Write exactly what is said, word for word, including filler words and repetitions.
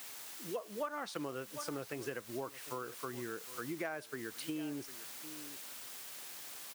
What what are some of the some of the things that have worked for, for your for you guys, for your teams?